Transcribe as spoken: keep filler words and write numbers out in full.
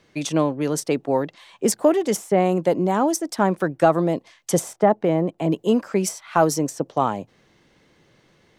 Regional Real Estate Board, is quoted as saying that now is the time for government to step in and increase housing supply.